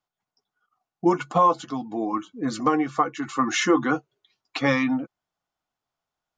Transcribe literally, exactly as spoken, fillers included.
Wood particle board is manufactured from sugar cane.